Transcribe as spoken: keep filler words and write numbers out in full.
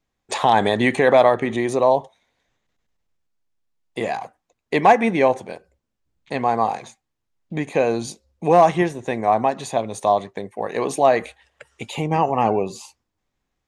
Time, man. Do you care about R P Gs at all? Yeah. It might be the ultimate in my mind because, well, here's the thing though. I might just have a nostalgic thing for it. It was like it came out when I was